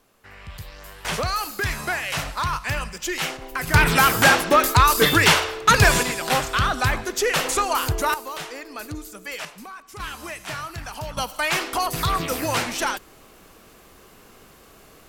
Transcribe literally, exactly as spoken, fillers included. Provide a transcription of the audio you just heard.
I'm Big Bang, I am the chief. I got a lot of raps, but I'll be brief. I never need a horse, I like to chill. So I drive up in my new Seville. My tribe went down in the Hall of Fame, cause I'm the one who shot